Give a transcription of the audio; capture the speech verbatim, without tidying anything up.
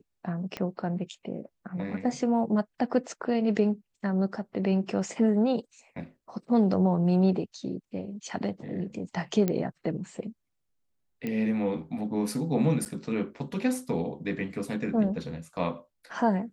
あの共感できて、あの、うん、私も全く机に勉向かって勉強せずに、うん、ほとんどもう耳で聞いて喋ってみてだけでやってますよ。えー、でも僕すごく思うんですけど、例えばポッドキャストで勉強されてるって言ったじゃないですか。うん、はい。